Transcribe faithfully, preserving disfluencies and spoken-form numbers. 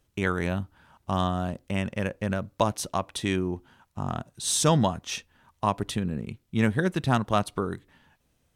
area, uh, and it, it abuts up to uh, so much opportunity. You know, here at the town of Plattsburgh,